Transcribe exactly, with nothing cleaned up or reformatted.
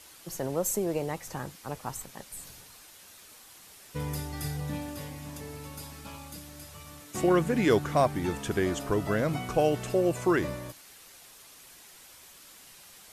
Listen, we'll see you again next time on Across the Fence. For a video copy of today's program, call toll-free